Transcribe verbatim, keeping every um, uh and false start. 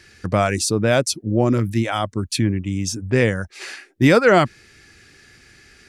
your body. So that's one of the opportunities there. The other opportunity